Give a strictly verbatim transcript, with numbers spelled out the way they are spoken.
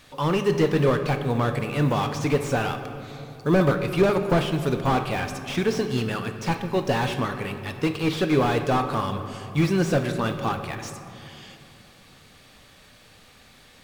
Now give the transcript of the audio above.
I'll need to dip into our technical marketing inbox to get set up. Remember, if you have a question for the podcast, shoot us an email at technical dash marketing at think h w i dot com using the subject line podcast.